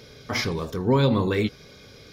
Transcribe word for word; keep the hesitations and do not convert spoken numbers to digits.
Marshal of the Royal Malaysian